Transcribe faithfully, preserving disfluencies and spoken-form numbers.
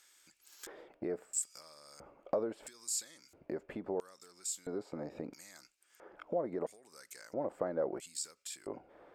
If uh, others feel the same, if people are out there listening to this and they think, man, I want to get a hold of that guy, I want to find out what he's up to,